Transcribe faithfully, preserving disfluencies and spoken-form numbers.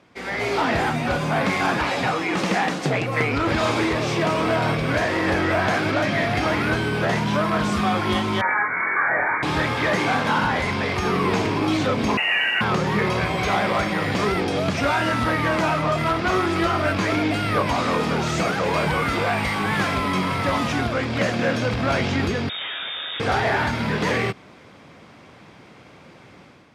I am the pain, and I know you can't take me. Look over your shoulder, ready to run like a Cleveland bitch from a smoking yard. The gate, and I may lose. So now you can die like a fool, trying to figure out what my mood's gonna be. Come on over, circle, I don't let me. Don't you forget there's a price you can. I am the game.